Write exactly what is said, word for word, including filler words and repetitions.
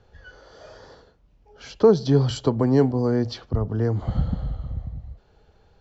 что сделать чтобы не было этих проблем